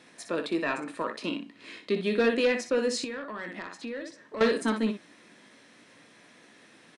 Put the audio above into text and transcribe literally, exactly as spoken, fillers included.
Expo two thousand fourteen. Did you go to the Expo this year or in past years, or is it something